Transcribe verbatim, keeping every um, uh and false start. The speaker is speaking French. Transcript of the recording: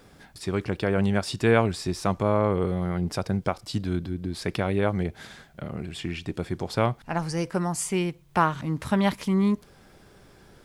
C'est vrai que la carrière universitaire, c'est sympa, euh, une certaine partie de, de, de sa carrière, mais euh, j'étais pas fait pour ça. Alors vous avez commencé par une première clinique.